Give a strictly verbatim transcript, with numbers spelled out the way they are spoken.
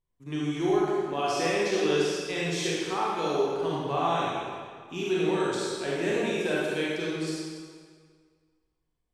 New York, Los Angeles, and Chicago combined. Even worse, identity theft victims